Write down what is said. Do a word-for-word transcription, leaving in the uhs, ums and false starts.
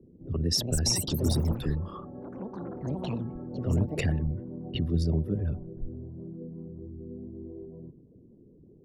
dans l'espace qui vous entoure, dans le calme qui vous enveloppe.